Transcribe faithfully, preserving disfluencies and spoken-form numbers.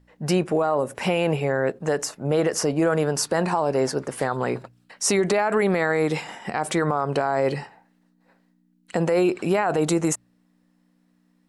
deep well of pain here that's made it so you don't even spend holidays with the family. So your dad remarried after your mom died. And they, yeah, they do these